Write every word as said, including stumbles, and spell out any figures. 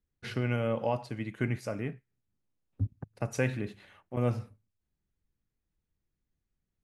schöne Orte wie die Königsallee. Tatsächlich. Und das,